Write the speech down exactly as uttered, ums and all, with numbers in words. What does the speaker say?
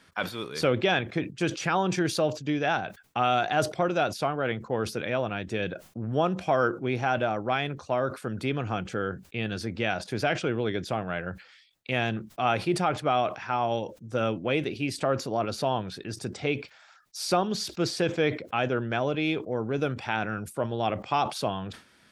Absolutely. So again, could just challenge yourself to do that. Uh, as part of that songwriting course that Eyal and I did, one part we had uh, Ryan Clark from Demon Hunter in as a guest, who's actually a really good songwriter. And uh, he talked about how the way that he starts a lot of songs is to take some specific either melody or rhythm pattern from a lot of pop songs